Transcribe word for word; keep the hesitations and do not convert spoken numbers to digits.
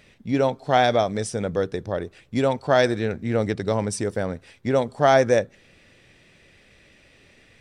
You don't cry about missing a birthday party. You don't cry that you don't, you don't get to go home and see your family. You don't cry that